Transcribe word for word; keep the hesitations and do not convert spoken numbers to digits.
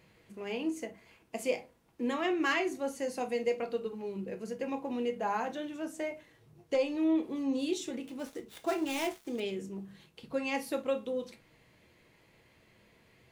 influência, assim, não é mais você só vender para todo mundo, é você ter uma comunidade onde você tem um, um nicho ali que você conhece mesmo, que conhece o seu produto.